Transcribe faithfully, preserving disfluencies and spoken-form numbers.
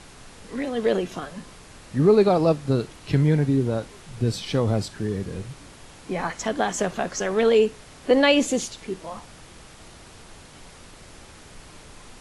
really, really fun. You really gotta love the community that this show has created. Yeah, Ted Lasso folks are really the nicest people.